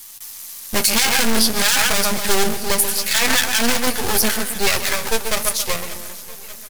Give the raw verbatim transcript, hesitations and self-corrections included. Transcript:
Mit herkömmlichen Nachweismethoden lässt sich keine andere Ursache für die Erkrankung feststellen.